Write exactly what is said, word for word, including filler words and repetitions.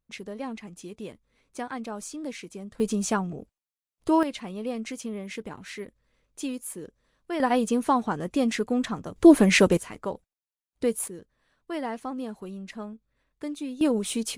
池的量产节点将按照新的时间推进项目。多位产业链知情人士表示，基于此，蔚来已经放缓了电池工厂的部分设备采购。对此，蔚来方面回应称，根据业务需求，